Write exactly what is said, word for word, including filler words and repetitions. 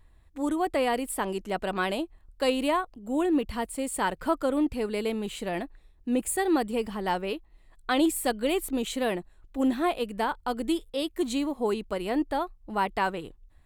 पूर्वतयारीत सांगितल्याप्रमाणे, कैऱ्या गूळ मिठाचे सारखं करून ठेवलेले मिश्रण मिक्सरमध्ये घालावे आणि सगळेच मिश्रण पुन्हा एकदा अगदी एकजीव होईपर्यंत वाटावे.